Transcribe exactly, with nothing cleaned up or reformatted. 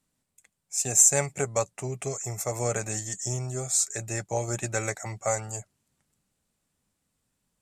Si è sempre battuto in favore degli indios e dei poveri delle campagne.